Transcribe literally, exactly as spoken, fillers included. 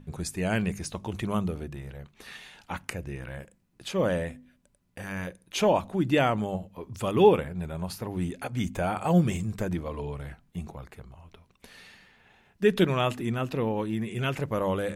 in questi anni e che sto continuando a vedere accadere, cioè eh, ciò a cui diamo valore nella nostra vita aumenta di valore in qualche modo. Detto in, un alt- in, altro, in, in altre parole,